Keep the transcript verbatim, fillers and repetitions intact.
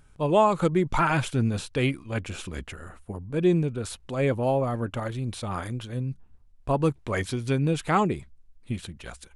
A law could be passed in the state legislature forbidding the display of all advertising signs in public places in this county, he suggested.